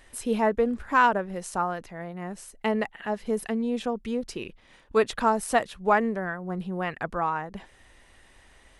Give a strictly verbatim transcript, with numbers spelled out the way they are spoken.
He had been proud of his solitariness and of his unusual beauty, which caused such wonder when he went abroad.